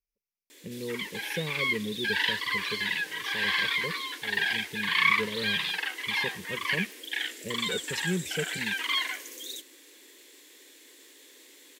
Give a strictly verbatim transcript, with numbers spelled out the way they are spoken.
إنه الساعة اللي موجودة في شاشة الفيلم صارت أكبر، ويمكن نقول عليها بشكل أضخم. التصميم بشكل